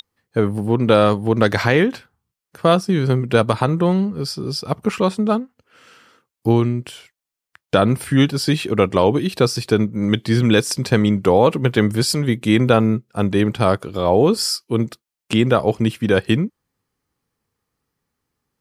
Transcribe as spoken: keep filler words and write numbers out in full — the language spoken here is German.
Ja, wir wurden da, wurden da geheilt, quasi. Wir sind mit der Behandlung, ist, ist abgeschlossen dann. Und dann fühlt es sich, oder glaube ich, dass sich dann mit diesem letzten Termin dort, mit dem Wissen, wir gehen dann an dem Tag raus und gehen da auch nicht wieder hin,